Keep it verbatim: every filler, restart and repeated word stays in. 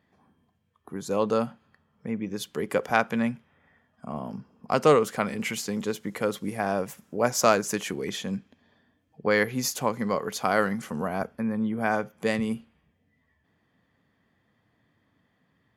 Griselda. Maybe this breakup happening. Um, I thought it was kind of interesting just because we have Westside's situation where he's talking about retiring from rap, and then you have Benny